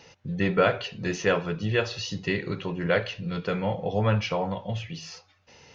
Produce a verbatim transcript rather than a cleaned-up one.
Des bacs desservent diverses cités autour du lac, notamment Romanshorn en Suisse.